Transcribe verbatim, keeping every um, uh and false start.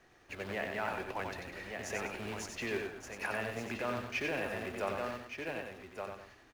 Netanyahu pointing and saying that he needs to do, saying, can anything be done? Should anything be done? Should anything be done?